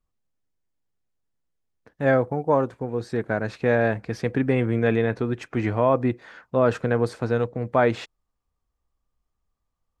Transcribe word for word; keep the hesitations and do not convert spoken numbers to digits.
É, eu concordo com você, cara. Acho que é, que é sempre bem-vindo ali, né? Todo tipo de hobby. Lógico, né? Você fazendo com paixão.